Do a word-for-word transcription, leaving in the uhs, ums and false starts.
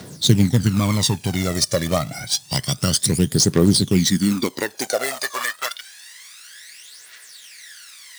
Según confirmaron las autoridades talibanas, la catástrofe que se produce coincidiendo prácticamente con el